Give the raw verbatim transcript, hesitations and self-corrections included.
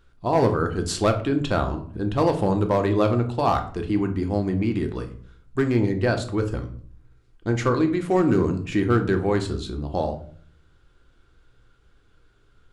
Oliver had slept in town and telephoned about eleven o'clock that he would be home immediately, bringing a guest with him. And shortly before noon, she heard their voices in the hall.